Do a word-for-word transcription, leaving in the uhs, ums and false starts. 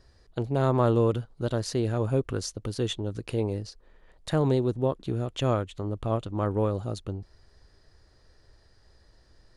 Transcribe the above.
And now, my lord, that I see how hopeless the position of the king is, tell me with what you are charged on the part of my royal husband."